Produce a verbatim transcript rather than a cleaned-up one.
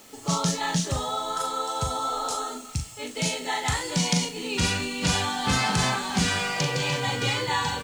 Corazón, Él te dará alegría.